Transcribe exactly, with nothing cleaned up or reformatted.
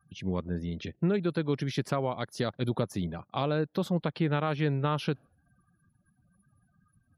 Widzimy ładne zdjęcie. No i do tego oczywiście cała akcja edukacyjna. Ale to są takie na razie nasze